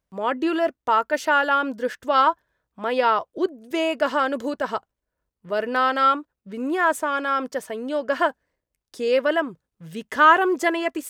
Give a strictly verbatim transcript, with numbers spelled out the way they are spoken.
माड्युलर्पाकशालां दृष्ट्वा मया उद्वेगः अनुभूतः, वर्णानां विन्यासानां च संयोगः केवलं विकारं जनयति स्म।